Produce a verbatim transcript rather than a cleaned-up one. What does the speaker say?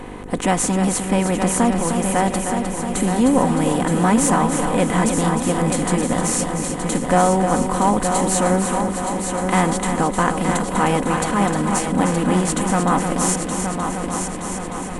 Addressing his favorite disciple, he said, "To you only and myself it has been given to do this, to go when called to serve, and to go back into quiet retirement when released from office."